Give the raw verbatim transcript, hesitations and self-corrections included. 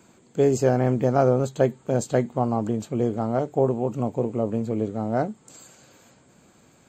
Page seven empty இருந்தால் அது வந்து ஸ்ட்ரைக் ஸ்ட்ரைக் பண்ணணும் அப்படின்னு சொல்லியிருக்காங்க. கோடு போட்டு நான் கொடுக்கல அப்படின்னு சொல்லியிருக்காங்க.